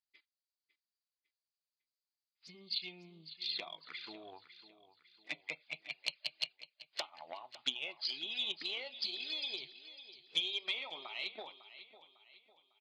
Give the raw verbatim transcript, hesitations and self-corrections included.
金星小着说，大王别急别急，你没有来过。